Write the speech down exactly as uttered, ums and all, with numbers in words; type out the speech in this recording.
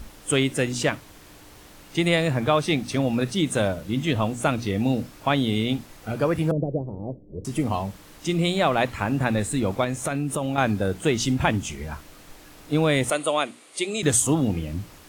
追真相。今天很高兴请我们的记者林俊宏上节目，欢迎。呃，各位听众大家好，我是俊宏。今天要来谈谈的是有关三中案的最新判决啊。因为三中案经历了十五年，